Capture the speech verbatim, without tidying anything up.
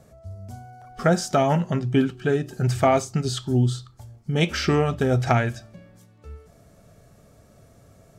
Press down on the build plate and fasten the screws. Make sure they are tight.